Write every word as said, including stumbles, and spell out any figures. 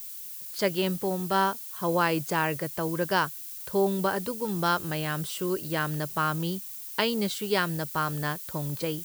ꯆꯒꯦꯝꯄꯣꯝꯕ, ꯍꯋꯥꯏꯖꯥꯔꯒ ꯇꯧꯔꯒ ꯊꯣꯡꯕ ꯑꯗꯨꯒꯨꯝꯕ ꯃꯌꯥꯝꯁꯨ ꯌꯥꯝꯅ ꯄꯥꯝꯃꯤ, ꯑꯩꯅꯁꯨ ꯌꯥꯝꯅ ꯄꯥꯝꯅ ꯊꯣꯡꯖꯩ꯫